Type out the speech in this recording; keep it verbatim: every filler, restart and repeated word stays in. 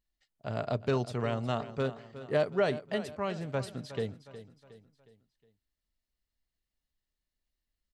uh, are built around that. But yeah, Ray, Enterprise Investment Scheme.